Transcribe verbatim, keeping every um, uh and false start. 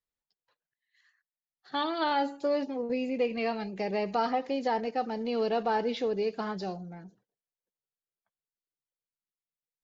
हाँ, आज तो इस मूवीज ही देखने का मन कर रहा है। बाहर कहीं जाने का मन नहीं हो रहा, बारिश हो रही है, कहाँ जाऊं मैं।